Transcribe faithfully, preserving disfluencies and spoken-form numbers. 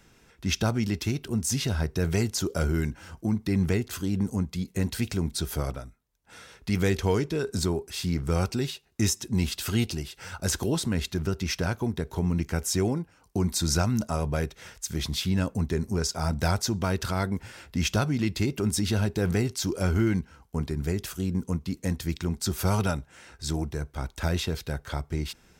die Stabilität und Sicherheit der Welt zu erhöhen und den Weltfrieden und die Entwicklung zu fördern. Die Welt heute, so Xi wörtlich, ist nicht friedlich. Als Großmächte wird die Stärkung der Kommunikation und Zusammenarbeit zwischen China und den U S A dazu beitragen, die Stabilität und Sicherheit der Welt zu erhöhen und den Weltfrieden und die Entwicklung zu fördern, so der Parteichef der K P.